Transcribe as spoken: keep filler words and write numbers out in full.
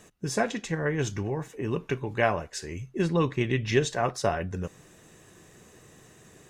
The Sagittarius Dwarf Elliptical Galaxy is located just outside the Milky Way.